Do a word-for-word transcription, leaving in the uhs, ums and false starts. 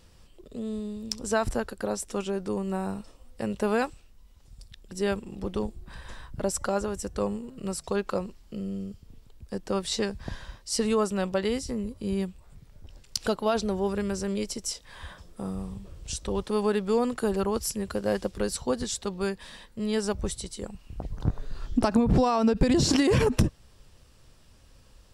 Завтра как раз тоже иду на эн тэ вэ, где буду рассказывать о том, насколько это вообще серьезная болезнь и как важно вовремя заметить, что у твоего ребенка или родственника, да, это происходит, чтобы не запустить ее. Так, мы плавно перешли от